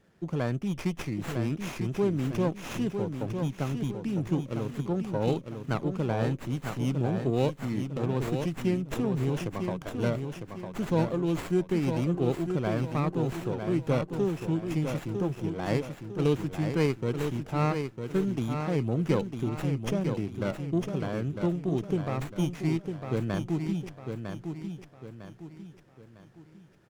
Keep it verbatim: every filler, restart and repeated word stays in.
乌克兰地区举行询问民众是否同意当地并入俄罗斯公投，那乌克兰及其盟国与俄罗斯之间就没有什么好谈了。自从俄罗斯对邻国乌克兰发动所谓的特殊军事行动以来，俄罗斯军队和其他分离派盟友逐渐占领了乌克兰东部顿巴斯地区和南部地和南部地和南部地和南部地。